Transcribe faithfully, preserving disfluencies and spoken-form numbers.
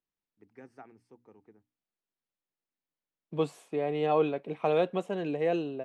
بتجزع من السكر وكده. بص يعني هقول لك الحلويات مثلا اللي هي ال-